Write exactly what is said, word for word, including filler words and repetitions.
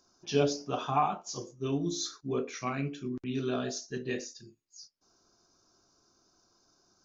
just the hearts of those who are trying to realize their destinies.